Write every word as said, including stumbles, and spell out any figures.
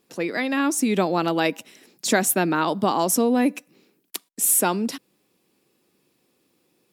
plate right now. So you don't want to like stress them out, but also like sometimes